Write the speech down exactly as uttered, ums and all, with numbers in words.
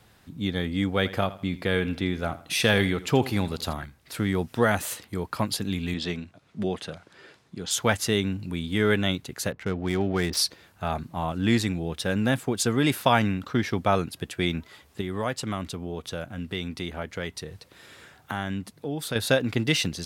You know, you wake up, you go and do that show, you're talking all the time. Through your breath, you're constantly losing water. You're sweating, we urinate, et cetera. We always um, are losing water, and therefore it's a really fine, crucial balance between the right amount of water and being dehydrated. And also certain conditions.